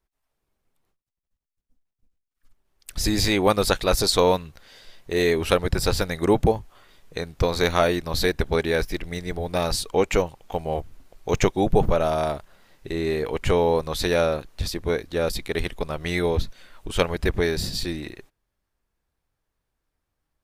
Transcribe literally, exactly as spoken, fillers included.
Sí, sí, bueno, esas clases son, eh, usualmente se hacen en grupo, entonces hay, no sé, te podría decir mínimo unas ocho, como ocho cupos para eh, ocho, no sé, ya, ya si puede- ya si quieres ir con amigos, usualmente pues sí.